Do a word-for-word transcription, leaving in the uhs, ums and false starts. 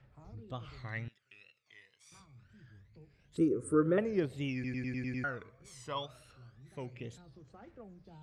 behind it is. See, for many of these self-focused